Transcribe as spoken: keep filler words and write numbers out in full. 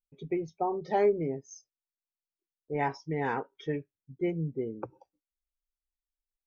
to be spontaneous. He asked me out to Din Din.